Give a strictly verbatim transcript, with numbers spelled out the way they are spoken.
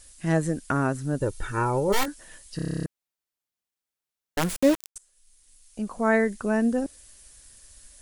Hasn't Ozma the power to inquired Glinda.